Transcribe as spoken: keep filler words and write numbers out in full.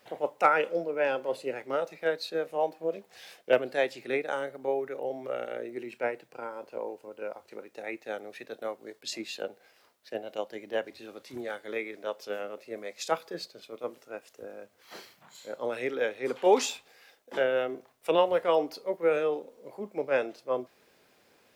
nog wat taai onderwerp als die rechtmatigheidsverantwoording. We hebben een tijdje geleden aangeboden om uh, jullie eens bij te praten over de actualiteiten en hoe zit het nou weer precies. En ik zei net al tegen Debbie, het is over tien jaar geleden dat, uh, dat hiermee gestart is. Dus wat dat betreft uh, uh, al een hele, hele poos. Uh, van de andere kant ook weer een heel goed moment, want